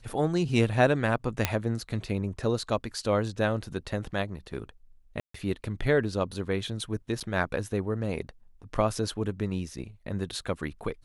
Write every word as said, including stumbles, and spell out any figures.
If only he had had a map of the heavens containing telescopic stars down to the tenth magnitude, and if he had compared his observations with this map as they were made, the process would have been easy and the discovery quick.